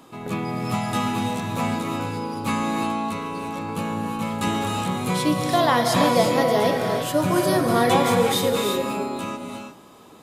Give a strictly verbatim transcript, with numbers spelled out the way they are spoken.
শীতকাল আসলে দেখা যায় সবুজে ভরা সর্ষে ফুল।